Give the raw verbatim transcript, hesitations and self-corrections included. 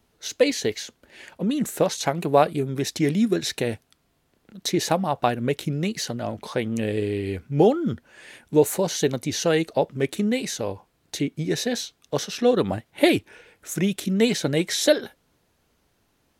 SpaceX. Og min første tanke var, jamen hvis de alligevel skal til at samarbejde med kineserne omkring øh, månen, hvorfor sender de så ikke op med kinesere til I S S? Og så slår det mig, hey, fordi kineserne ikke selv